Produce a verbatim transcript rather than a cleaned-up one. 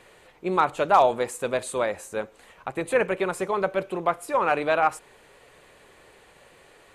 in marcia da ovest verso est. Attenzione perché una seconda perturbazione arriverà